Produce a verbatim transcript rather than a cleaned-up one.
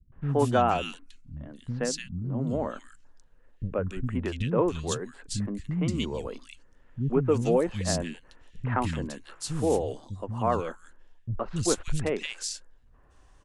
for God, and said no more, but repeated those words continually, with a voice and countenance full of horror, a swift pace.